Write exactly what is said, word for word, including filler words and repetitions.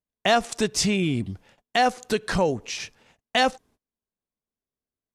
F the team. F the coach. F